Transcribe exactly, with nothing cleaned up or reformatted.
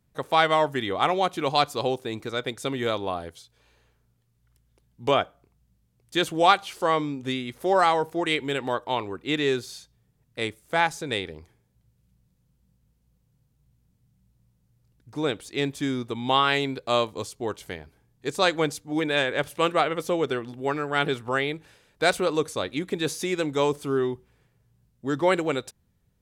a five-hour video. I don't want you to watch the whole thing because I think some of you have lives. But just watch from the four-hour, forty-eight minute mark onward. It is a fascinating glimpse into the mind of a sports fan. It's like when when that SpongeBob episode where they're wandering around his brain. That's what it looks like. You can just see them go through. We're going to win a. T-